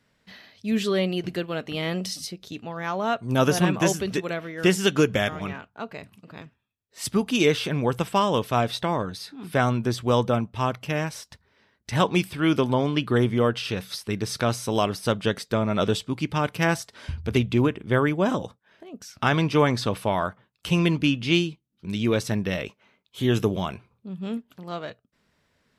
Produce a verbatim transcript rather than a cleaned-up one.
Usually I need the good one at the end to keep morale up. No, this but one, I'm this open is, to whatever you're This is a good bad one. Out. Okay, okay. Spooky-ish and worth a follow, five stars. Hmm. Found this well-done podcast to help me through the lonely graveyard shifts. They discuss a lot of subjects done on other spooky podcasts, but they do it very well. Thanks. I'm enjoying so far. Kingman B G from the U S N D A. Here's the one. Mm-hmm. I love it.